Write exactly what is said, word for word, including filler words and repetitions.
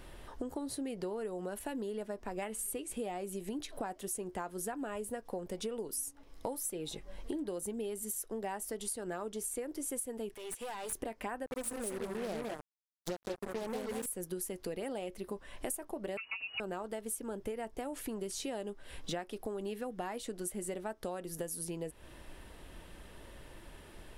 Um consumidor ou uma família vai pagar seis reais e vinte e quatro centavos a mais na conta de luz. Ou seja, em doze meses, um gasto adicional de cento e sessenta e três reais para cada brasileiro no ano. De acordo com analistas do setor elétrico, essa cobrança adicional deve se manter até o fim deste ano, já que com o nível baixo dos reservatórios das usinas